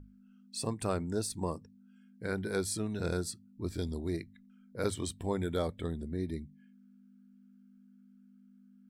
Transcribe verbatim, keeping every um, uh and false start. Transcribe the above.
sometime this month, and as soon as within the week, as was pointed out during the meeting.